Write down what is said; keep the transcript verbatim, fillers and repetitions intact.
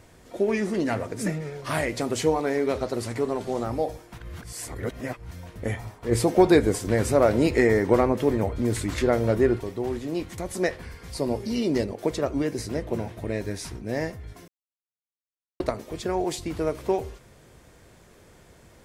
こういう風になるわけですね。はい、ちゃんと昭和の映画を語る先ほどのコーナーもええそこでですね、さらに、えー、ご覧の通りのニュース一覧が出ると同時にふたつめ、そのいいねのこちら上ですね、このこれですねボタン、こちらを押していただくと